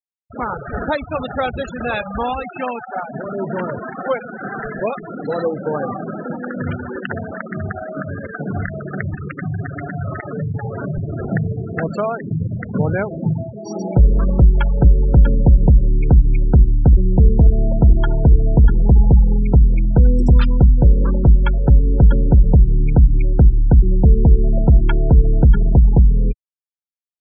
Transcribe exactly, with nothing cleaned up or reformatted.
Come on, pace on the transition there. Marty George that. one oh five. Quick. What? one oh five. More time. one nil.